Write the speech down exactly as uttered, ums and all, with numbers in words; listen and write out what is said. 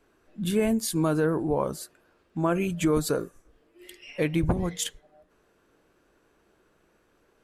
Jane's mother was Marie Jozel, a debauched